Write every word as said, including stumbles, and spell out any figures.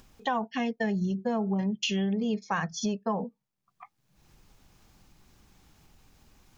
召开的一个文职立法机构。